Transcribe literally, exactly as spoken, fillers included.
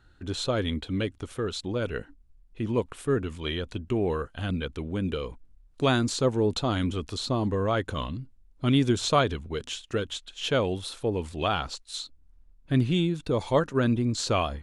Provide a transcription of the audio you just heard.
Deciding to make the first letter, he looked furtively at the door and at the window, glanced several times at the somber icon, on either side of which stretched shelves full of lasts, and heaved a heart-rending sigh.